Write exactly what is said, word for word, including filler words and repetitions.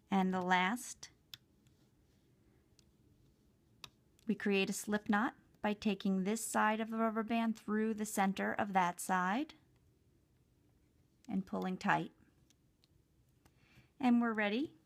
And the last, we create a slip knot by taking this side of the rubber band through the center of that side and pulling tight. And we're ready